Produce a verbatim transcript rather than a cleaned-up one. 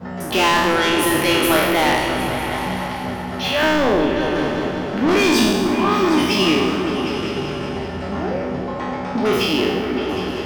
gatherings and things like that. Joe, what is wrong with you? With you?